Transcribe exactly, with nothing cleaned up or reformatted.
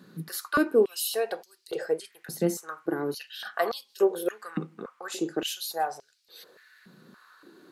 В десктопе у вас все это будет переходить непосредственно в браузер. Они друг с другом очень хорошо связаны.